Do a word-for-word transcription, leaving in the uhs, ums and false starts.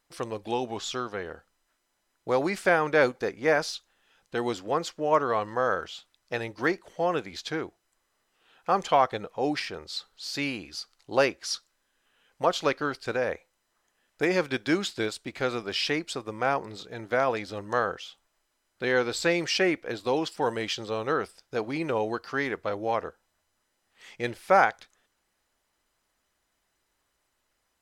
from the Global Surveyor? Well, we found out that yes, there was once water on Mars, and in great quantities too. I'm talking oceans, seas, lakes, much like Earth today. They have deduced this because of the shapes of the mountains and valleys on Mars. They are the same shape as those formations on Earth that we know were created by water. In fact,